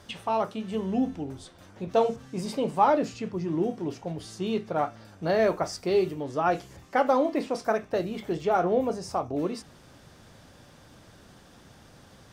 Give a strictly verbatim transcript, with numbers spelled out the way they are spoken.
A gente fala aqui de lúpulos. Então, existem vários tipos de lúpulos, como o Citra, né, o Cascade, Mosaic. Cada um tem suas características de aromas e sabores.